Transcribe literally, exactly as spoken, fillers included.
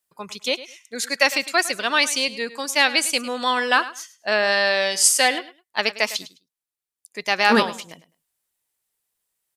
compliqué. Donc, ce que tu as fait, toi, c'est vraiment essayer de conserver ces moments-là euh, seul avec ta fille, que tu avais avant, oui. au final.